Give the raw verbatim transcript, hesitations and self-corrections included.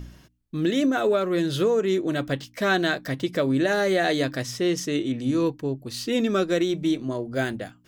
Mlima wa Rwenzori unapatikana katika wilaya ya Kasese iliyopo kusini magharibi mwa Uganda.